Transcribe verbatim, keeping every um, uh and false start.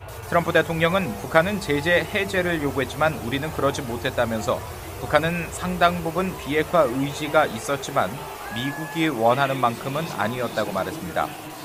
트럼프 대통령은 북한은 제재 해제를 요구했지만 우리는 그러지 못했다면서 북한은 상당 부분 비핵화 의지가 있었지만 미국이 원하는 만큼은 아니었다고 말했습니다.